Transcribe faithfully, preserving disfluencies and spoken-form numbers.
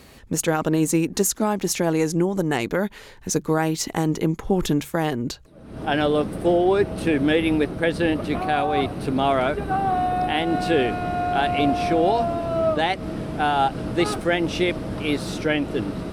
Mister Albanese described Australia's northern neighbour as a great and important friend. And I look forward to meeting with President Jokowi tomorrow and to uh, ensure that uh, this friendship is strengthened.